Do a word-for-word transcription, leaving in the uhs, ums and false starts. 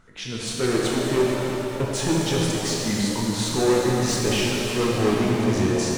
Action of spirits will feel a too just excuse on the score of indiscretion for avoiding visits.